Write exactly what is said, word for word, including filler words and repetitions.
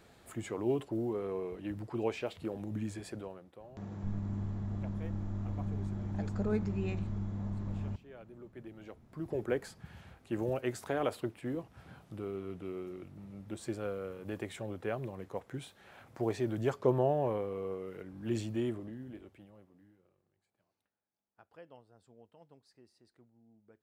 flux sur l'autre, où euh, il y a eu beaucoup de recherches qui ont mobilisé ces deux en même temps. Donc après, à partir de ces Открой дверь. On va chercher à développer des mesures plus complexes qui vont extraire la structure de, de, de ces euh, détections de termes dans les corpus pour essayer de dire comment euh, les idées évoluent, les opinions évoluent, euh, et cetera. Après, dans un second temps, donc c'est ce que vous